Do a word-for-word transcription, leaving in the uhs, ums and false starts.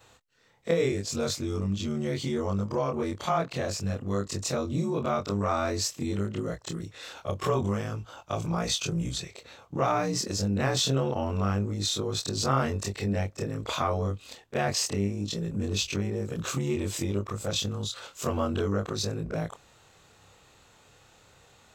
Hey, it's Leslie Odom Junior here on the Broadway Podcast Network to tell you about the Rise Theater Directory, a program of Maestro Music. Rise is a national online resource designed to connect and empower backstage and administrative and creative theater professionals from underrepresented backgrounds.